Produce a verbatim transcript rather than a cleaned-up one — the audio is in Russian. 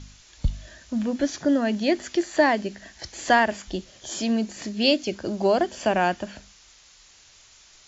Выпускной детский садик в Царский, Семицветик, город Саратов.